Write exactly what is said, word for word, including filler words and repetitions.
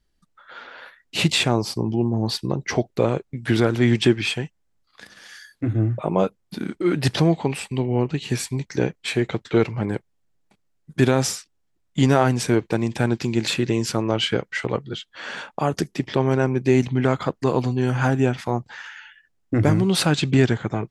hiç şansının bulunmamasından çok daha güzel ve yüce bir şey. Hı hı. Ama e, diploma konusunda bu arada kesinlikle şeye katılıyorum. Hani biraz yine aynı sebepten internetin gelişiyle insanlar şey yapmış olabilir. Artık diploma önemli değil, mülakatla alınıyor her yer falan. Hı Ben hı. bunu sadece bir yere kadar